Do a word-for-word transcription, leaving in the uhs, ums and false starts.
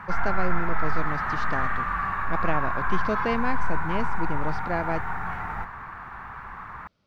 ostávajú mimo pozornosti štátu. A práve o týchto témach sa dnes budem rozprávať